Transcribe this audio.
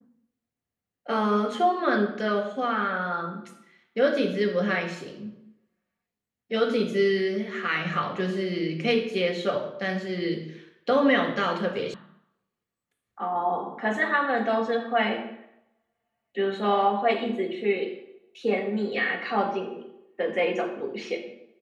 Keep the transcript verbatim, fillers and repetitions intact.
呃，出门的话，有几只不太行，有几只还好，就是可以接受，但是都没有到特别。哦，可是他们都是会，比如说会一直去舔你啊，靠近你的这一种路线。